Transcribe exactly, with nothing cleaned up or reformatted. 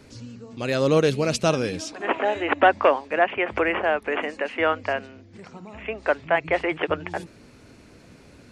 María Dolores, buenas tardes. Buenas tardes, Paco. Gracias por esa presentación tan, sin contar, que has hecho con tan